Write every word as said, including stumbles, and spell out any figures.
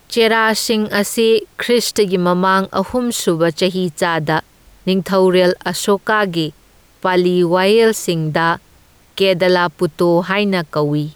ꯆꯦꯔꯥꯁꯤꯡ ꯑꯁꯤ ꯈ꯭ꯔꯤꯁꯇꯒꯤ ꯃꯃꯥꯡ ꯑꯍꯨꯝ ꯁꯨꯕ ꯆꯍꯤꯆꯥꯗ ꯅꯤꯡꯊꯧꯔꯦꯜ ꯑꯁꯣꯀꯥꯒꯤ ꯄꯂꯤ ꯋꯥꯌꯦꯜꯁꯤꯡꯗ ꯀꯦꯗꯂꯄꯨꯇꯣ ꯍꯥꯏꯅ ꯀꯧꯏ꯫